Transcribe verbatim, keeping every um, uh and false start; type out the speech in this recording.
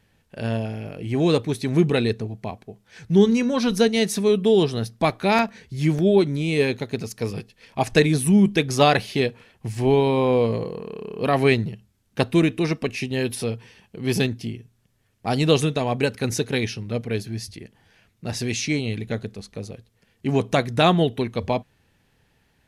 его, допустим, выбрали этого папу. Но он не может занять свою должность, пока его не, как это сказать, авторизуют экзархи в Равенне, которые тоже подчиняются Византии. Они должны там обряд consecration, да, произвести, освящение или как это сказать. И вот тогда, мол, только папа